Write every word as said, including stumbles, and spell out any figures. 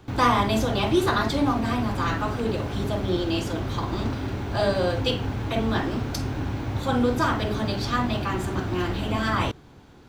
แต่ในส่วนนี้พี่สามารถช่วยน้องได้นะจ๊ะก็คือเดี๋ยวพี่จะมีในส่วนของเอ่อติดเป็นเหมือนคนรู้จักเป็นคอนเนคชั่นในการสมัครงานให้ได้